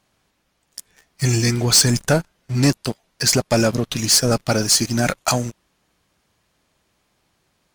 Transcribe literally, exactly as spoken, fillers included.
En lengua celta, "neto" es la palabra utilizada para designar a un